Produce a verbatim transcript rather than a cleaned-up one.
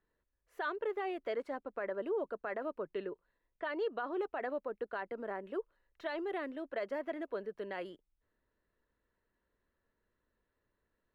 సాంప్రదాయ తెరచాప పడవలు ఒక పడవ పొట్టులు, కానీ బహుళ పడవ పొట్టు కాటమరాన్లు, ట్రైమరాన్లు ప్రజాదరణ పొందుతున్నాయి.